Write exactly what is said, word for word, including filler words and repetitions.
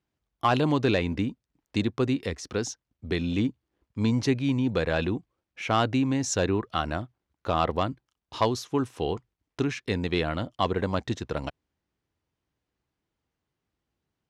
അലമുതലൈന്തി, Tirupati express, belly, Minchagi നി Baralu, Shaadi may Saroor ആന, Karwaan, house full four, തൃഷ് എന്നിവയാണ് അവരുടെ മറ്റ് ചിത്രങ്ങൾ.